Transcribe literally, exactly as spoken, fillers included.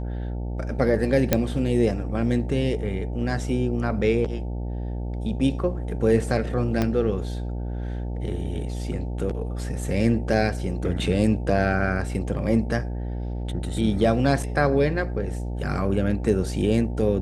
Pa- Para que tenga, digamos, una idea, normalmente eh, una así, una B y pico, eh, puede estar rondando los eh, ciento sesenta, ciento ochenta, ciento noventa. ochenta y Y cinco. ya una Z buena, pues ya obviamente doscientos